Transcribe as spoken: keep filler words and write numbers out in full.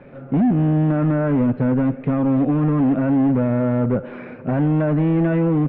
إنما يتذكر أولو الألباب الذين